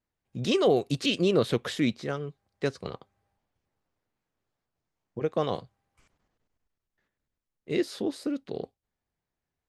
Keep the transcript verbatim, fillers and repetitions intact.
技能いち、にの触手一覧ってやつかな。これかな。え、そうすると、